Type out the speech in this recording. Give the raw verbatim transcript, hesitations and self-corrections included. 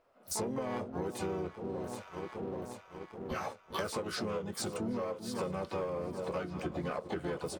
Sommer, heute, ja, erst habe ich schon mal nichts zu tun gehabt, dann hat er drei gute Dinge abgewehrt. Das